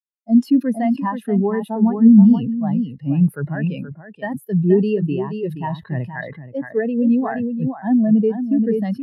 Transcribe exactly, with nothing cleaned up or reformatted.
And two percent cash rewards on what you need, like paying for parking. That's the beauty of the Active Cash credit card. It's ready when you are, with unlimited two percent